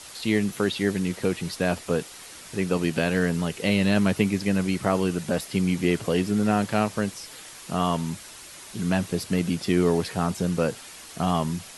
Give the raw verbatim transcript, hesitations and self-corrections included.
year, first year of a new coaching staff, but I think they'll be better. And like A and M, I think is going to be probably the best team U V A plays in the non-conference. Um, Memphis maybe too, or Wisconsin, but um,